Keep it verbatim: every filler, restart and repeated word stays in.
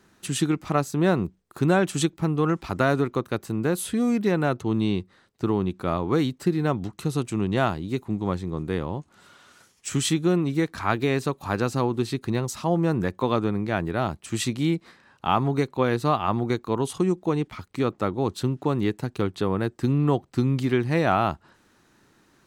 주식을 팔았으면 그날 주식 판 돈을 받아야 될 것 같은데 수요일에나 돈이 들어오니까 왜 이틀이나 묵혀서 주느냐, 이게 궁금하신 건데요. 주식은 이게 가게에서 과자 사오듯이 그냥 사오면 내 거가 되는 게 아니라 주식이 아무개 거에서 아무개 거로 소유권이 바뀌었다고 증권예탁결제원에 등록, 등기를 해야